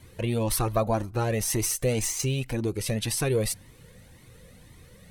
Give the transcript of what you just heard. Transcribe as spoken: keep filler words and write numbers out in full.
salvaguardare se stessi, credo che sia necessario essere